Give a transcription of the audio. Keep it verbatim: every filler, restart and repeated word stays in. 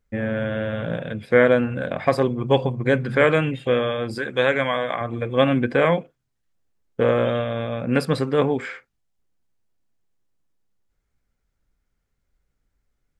آه، فعلا حصل بالموقف بجد فعلا، فالذئب هجم على على الغنم بتاعه، فالناس ما صدقوش.